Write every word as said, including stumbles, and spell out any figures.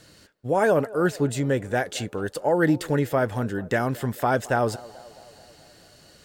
Why on earth would you make that cheaper? It's already twenty-five hundred dollars, down from five thousand dollars.